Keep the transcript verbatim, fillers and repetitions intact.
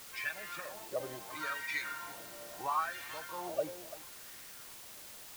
Channel ten W B L G. Live local.